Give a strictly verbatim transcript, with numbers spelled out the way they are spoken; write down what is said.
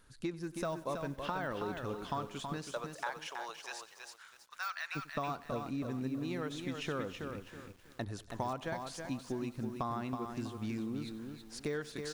gives itself up entirely to the consciousness of its actual existence, without any thought of even the nearest futurity, and his projects, equally confined with his views, scarce